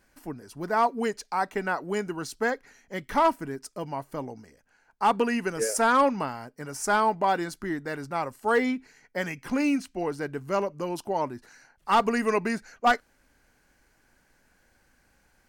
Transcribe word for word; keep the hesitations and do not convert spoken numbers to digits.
without which I cannot win the respect and confidence of my fellow men. I believe in a yeah. sound mind and a sound body and spirit that is not afraid, and in clean sports that develop those qualities. I believe in obedience. Like,